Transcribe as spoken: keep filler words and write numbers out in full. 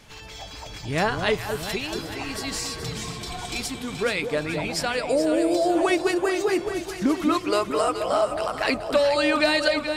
Yeah, I think this is easy to break, and in this area... Oh, wait, wait, wait, wait! Look, look, look, look, look, look! I told you guys, I